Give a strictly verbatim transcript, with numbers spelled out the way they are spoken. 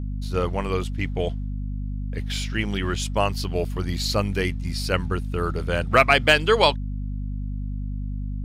is uh, one of those people extremely responsible for the Sunday, December third event. Rabbi Bender, welcome.